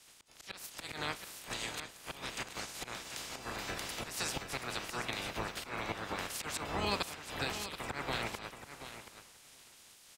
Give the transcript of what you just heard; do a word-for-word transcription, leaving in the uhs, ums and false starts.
just big enough that you can totally do it, you know, over the days. This is what someone is a burgundy or a Pinot Noir glass. There's a rule about the red wine glass.